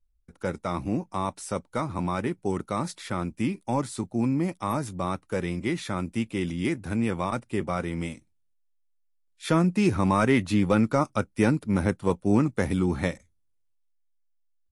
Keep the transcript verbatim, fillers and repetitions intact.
करता हूँ आप सबका हमारे पॉडकास्ट शांति और सुकून में। आज बात करेंगे शांति के लिए धन्यवाद के बारे में। शांति हमारे जीवन का अत्यंत महत्वपूर्ण पहलू है।